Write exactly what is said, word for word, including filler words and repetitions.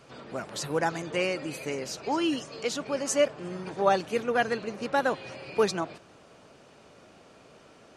Bueno, pues seguramente dices, uy, ¿eso puede ser cualquier lugar del Principado? Pues no.